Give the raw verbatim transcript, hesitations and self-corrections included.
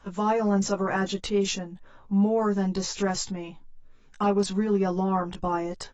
The violence of her agitation more than distressed me. I was really alarmed by it.